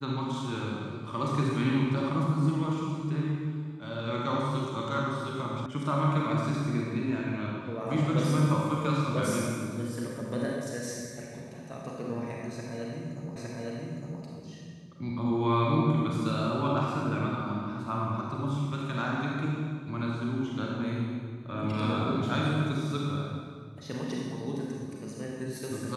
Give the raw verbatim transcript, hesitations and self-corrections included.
الماتش خلاص كسبانين وبتاع، خلاص نزّلوا بقى الشوط التاني، آآ رجعوا الثقة، رجّعنا الثقة، مش شُفت عمل كام assist جامدين يعني ما هو ما فيش عشان باك شمال بس في أفريقيا أصلًا بيعملها. بس بس لقد بدأ أساسي، هل كنت هتعتقد إن هو هيحرز الحاجات دي أو الحاجات دي؟ لأ ما أعتقدش. م هو ممكن، بس هو الأحسن اللي عملها من حيث عمله، حتى الماتش اللي فات كان قاعد دكة وما نزّلوش لإن إيه، آآ أنت ما مش عايز مضغوط. يفقد الثقة يعني. عشان الماتش كان مضغوط، أنت كنت كسبان اتنين صفر. بالضبط.